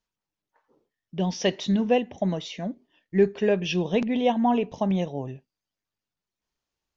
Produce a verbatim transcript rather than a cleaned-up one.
Dans cette nouvelle promotion, le club joue régulièrement les premiers rôles.